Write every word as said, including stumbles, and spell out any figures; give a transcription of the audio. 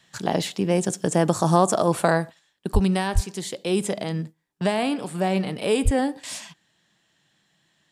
geluisterd, die weet dat we het hebben gehad over de combinatie tussen eten en wijn of wijn en eten.